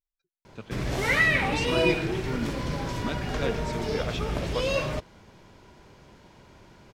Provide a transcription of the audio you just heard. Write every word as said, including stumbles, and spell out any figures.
تقريبا. إسرائيل تكون ما تحتاج تسوي عشر خطوات.